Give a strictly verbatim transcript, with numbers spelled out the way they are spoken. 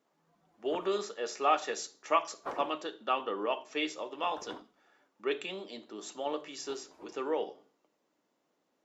Boulders as large as trucks plummeted down the rock face of the mountain, breaking into smaller pieces with a roar.